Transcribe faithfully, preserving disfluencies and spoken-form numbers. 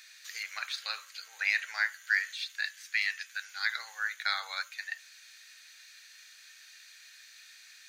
a much-loved landmark bridge that spanned the Naga Horikawa Canal.